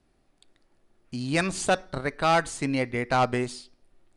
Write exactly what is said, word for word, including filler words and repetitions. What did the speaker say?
Insert records in a database.